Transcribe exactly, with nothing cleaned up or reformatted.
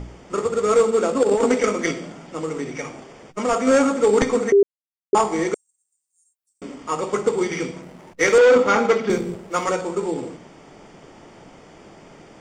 നൃത്തത്തിന് വേറെ ഒന്നുമില്ല. അത് ഓർമ്മിക്കണമെങ്കിൽ നമ്മൾ ഇവിടെ ഇരിക്കണം. നമ്മൾ അതിവേഗത്തിൽ ഓടിക്കൊണ്ടിരിക്കുന്ന ആ വേഗം അകപ്പെട്ടു പോയിരിക്കും. ഏതോ ഒരു ഫാൻ ബെൽറ്റ് നമ്മളെ കൊണ്ടുപോകുന്നു.